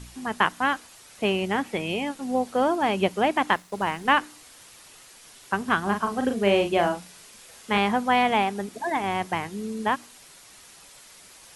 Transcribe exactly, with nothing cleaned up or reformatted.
Mà tập á thì nó sẽ vô cớ và giật lấy bài tập của bạn đó. Cẩn thận là không có đưa về giờ. Mà hôm qua là mình nhớ là bạn đó